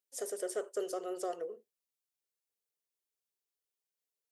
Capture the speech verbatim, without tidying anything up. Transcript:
Sật, sật, sật, sật, giòn, giòn, giòn, giòn, đúng không?